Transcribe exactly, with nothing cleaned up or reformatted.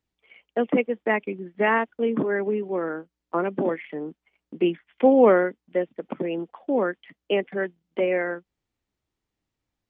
It'll take us back exactly where we were on abortion before the Supreme Court entered their